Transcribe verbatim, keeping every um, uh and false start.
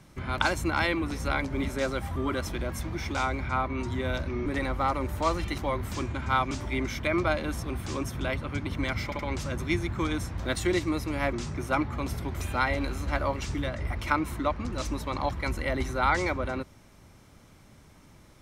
Alles in allem muss ich sagen, bin ich sehr, sehr froh, dass wir da zugeschlagen haben, hier mit den Erwartungen vorsichtig vorgefunden haben, Bremen stemmbar ist und für uns vielleicht auch wirklich mehr Chance als Risiko ist. Natürlich müssen wir halt im Gesamtkonstrukt sein. Es ist halt auch ein Spieler, er kann floppen, das muss man auch ganz ehrlich sagen, aber dann